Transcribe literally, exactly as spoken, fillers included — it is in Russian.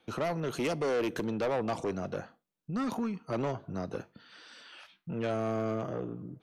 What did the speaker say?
Их равных я бы рекомендовал нахуй надо. Нахуй оно надо.